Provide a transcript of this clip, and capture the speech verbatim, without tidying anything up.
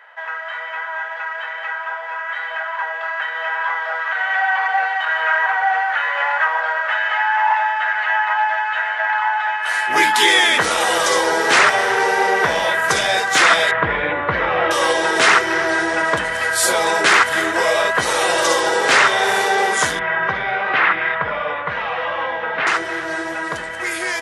We get off that jack. So if you were close, we hit